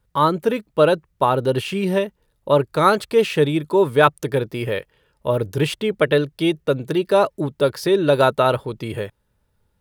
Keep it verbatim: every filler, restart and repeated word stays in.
आंतरिक परत पारदर्शी है और कांच के शरीर को व्याप्त करती है और दृष्टिपटल के तंत्रिका ऊतक से लगातार होती है।